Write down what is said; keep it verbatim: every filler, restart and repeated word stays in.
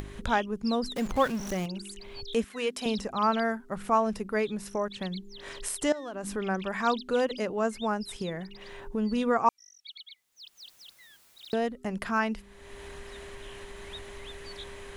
occupied with most important things, if we attain to honor or fall into great misfortune, still let us remember how good it was once here, when we were all good and kind.